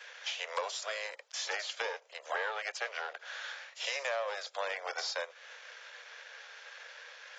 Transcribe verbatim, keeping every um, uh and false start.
He mostly stays fit. He rarely gets injured. He now is playing with a sense